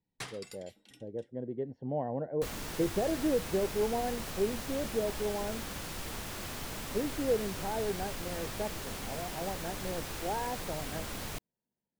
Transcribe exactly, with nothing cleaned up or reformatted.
right there. So I guess we're going to be getting some more. I wonder. Oh, they better do a Joker one. Please do a Joker one. Please do an entire Nightmare section. I want, I want Nightmare Splash. I want Nightmare...